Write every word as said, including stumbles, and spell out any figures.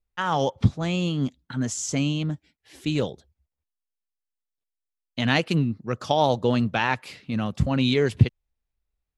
now playing on the same field. And I can recall going back, you know, twenty years pitching